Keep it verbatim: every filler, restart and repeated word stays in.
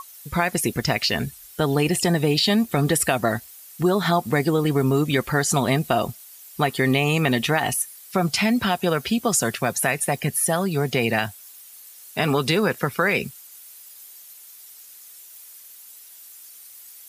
Privacy protection, the latest innovation from Discover, will help regularly remove your personal info, like your name and address, from ten popular people search websites that could sell your data. And we'll do it for free.